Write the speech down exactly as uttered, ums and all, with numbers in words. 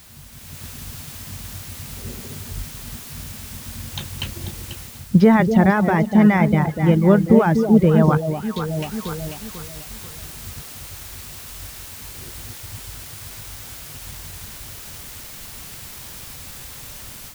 Jihar Taraba tana da yalwar duwatsu da yawa.